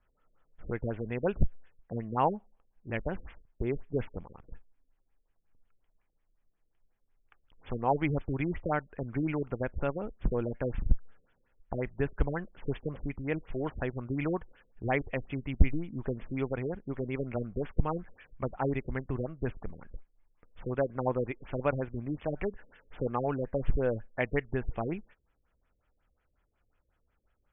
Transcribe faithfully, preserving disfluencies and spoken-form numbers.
So it has enabled, and now let us paste this command. So now we have to restart and reload the web server. So let us type this command, systemctl force hyphen reload light httpd. You can see over here. You can even run this command, but I recommend to run this command, so that now the server has been restarted. So now let us uh, edit this file.